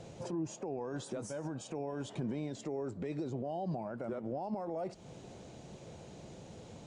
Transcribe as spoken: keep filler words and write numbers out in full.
through stores, through yes. beverage stores, convenience stores, big as Walmart. I yep. mean, Walmart likes